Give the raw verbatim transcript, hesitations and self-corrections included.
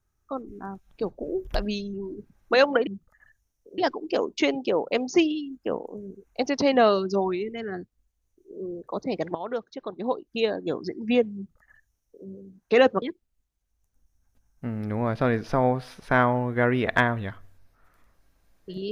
Còn là kiểu cũ, tại vì mấy ông đấy là cũng kiểu chuyên kiểu em xê, kiểu entertainer rồi ấy, nên là ừ, có thể gắn bó được, chứ còn cái hội kia kiểu diễn viên, ừ, cái đợt mà nhất. Ừ, đúng rồi, sau này sau sao Gary ở ao nhỉ?